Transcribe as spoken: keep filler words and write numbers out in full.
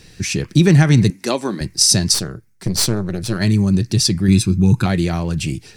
Even having the government censor conservatives or anyone that disagrees with woke ideology